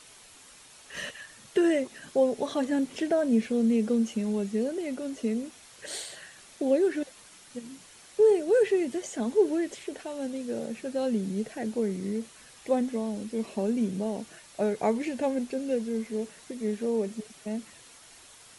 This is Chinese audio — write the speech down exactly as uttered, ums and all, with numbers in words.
对，我我好像知道你说的那个共情，我觉得那个共情，我有时候，对，我有时候也在想，会不会是他们那个社交礼仪太过于端庄了，就是好礼貌，而而不是他们真的就是说，就比如说我今天。